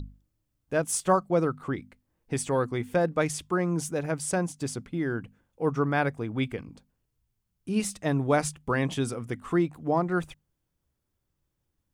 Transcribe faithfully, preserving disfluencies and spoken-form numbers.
That's Starkweather Creek, historically fed by springs that have since disappeared or dramatically weakened. East and west branches of the creek wander through